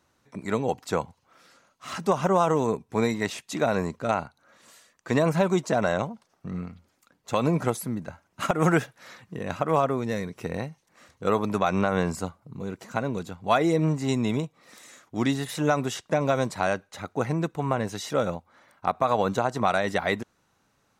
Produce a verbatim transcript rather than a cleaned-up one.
이런 거 없죠. 하도 하루하루 보내기가 쉽지가 않으니까 그냥 살고 있지 않아요? 음, 저는 그렇습니다. 하루를, 예, 하루하루 그냥 이렇게 여러분도 만나면서 뭐 이렇게 가는 거죠. 와이엠지 님이 우리 집 신랑도 식당 가면 자, 자꾸 핸드폰만 해서 싫어요. 아빠가 먼저 하지 말아야지 아이들